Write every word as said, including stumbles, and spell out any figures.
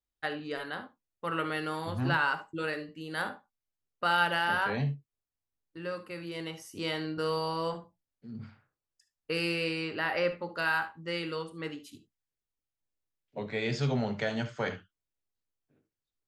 italiana, por lo menos uh-huh. la florentina, para okay. lo que viene siendo eh, la época de los Medici. Ok, ¿eso como en qué año fue?